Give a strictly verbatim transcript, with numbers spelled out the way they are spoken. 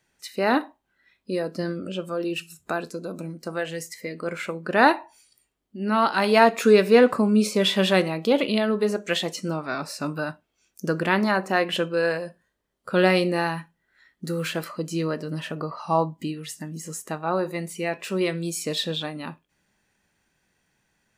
towarzystwie i o tym, że wolisz w bardzo dobrym towarzystwie gorszą grę. No, a ja czuję wielką misję szerzenia gier i ja lubię zapraszać nowe osoby do grania, tak żeby kolejne dusze wchodziły do naszego hobby, już z nami zostawały, więc ja czuję misję szerzenia.